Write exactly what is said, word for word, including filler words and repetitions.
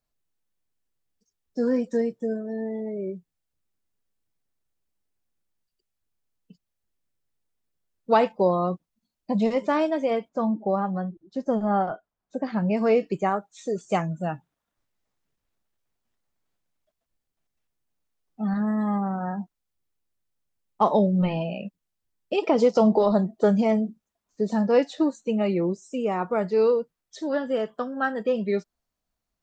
对对对，外国感觉在那些中国，他们就真的这个行业会比较吃香，是吧？啊，哦，欧美，因为感觉中国很整天时常都会出新的游戏啊，不然就出那些动漫的电影，比如